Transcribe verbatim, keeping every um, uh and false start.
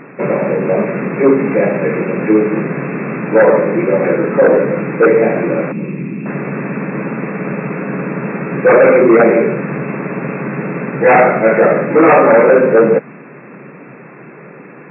Guilty can't make it a guilty lawyer. We don't have a code. They can't do that. So that should be anything. Yeah, that's right. We're not going to let it.